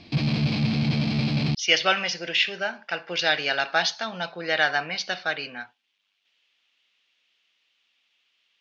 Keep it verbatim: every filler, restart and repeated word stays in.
Si es vol més gruixuda, cal posar-hi a la pasta una cullerada més de farina.